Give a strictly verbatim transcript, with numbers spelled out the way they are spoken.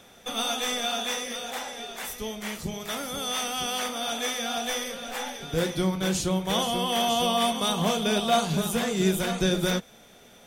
علی علی تو میخونم علی علی بدون شما محال لحظه ای زنده